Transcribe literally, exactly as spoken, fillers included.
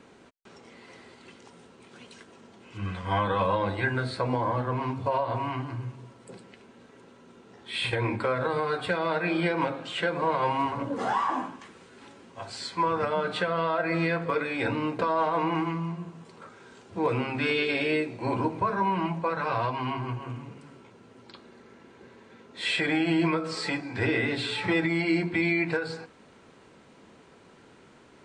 Narayan समारंभां Shankaracharya मध्यमाम् अस्मदाचार्य पर्यन्तां Vande Guru परंपराम्। श्रीमत्सिद्धेश्वरी पीठस्थ